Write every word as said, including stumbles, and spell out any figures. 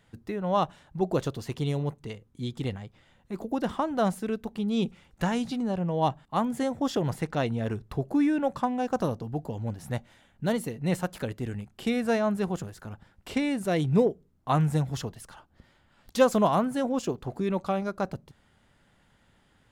っていうのは僕はちょっと責任を持って言い切れない。ここで判断するときに大事になるのは安全保障の世界にある特有の考え方だと僕は思うんですね。何せね、さっきから言っているように経済安全保障ですから、経済の安全保障ですから。じゃあその安全保障特有の考え方って